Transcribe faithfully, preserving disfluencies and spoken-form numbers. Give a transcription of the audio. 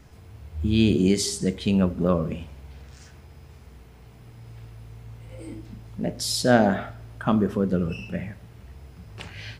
He is the King of glory. Let's uh, come before the Lord in prayer.